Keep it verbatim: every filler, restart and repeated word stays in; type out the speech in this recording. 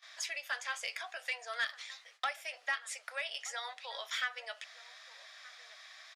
That's really fantastic. A couple of things on that. I think that's a great example of having a